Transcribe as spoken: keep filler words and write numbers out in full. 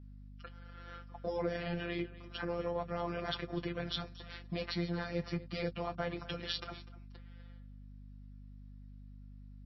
Olen sanoilua Browne laski kutimensa. Miksi sinä etsit tietoa päivittelystä?